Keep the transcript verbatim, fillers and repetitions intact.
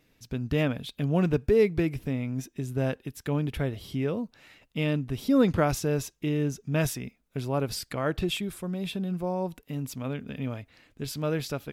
It's been damaged. And one of the big, big things is that it's going to try to heal. And the healing process is messy. There's a lot of scar tissue formation involved and some other, anyway, there's some other stuff